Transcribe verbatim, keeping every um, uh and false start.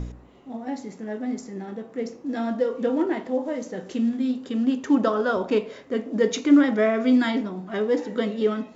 or else is eleven is another place. Now the the one I told her is the Kim-Lee Kim-Lee two dollar okay the the chicken rice very nice know I always go and eat one